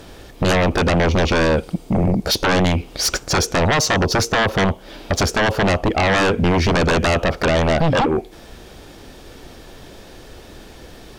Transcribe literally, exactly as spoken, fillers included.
nielen teda možno, že v spojení cez ten hlas alebo cez telefón a cez telefonáty, ale využívať aj dáta v krajinách uh-huh. é ú.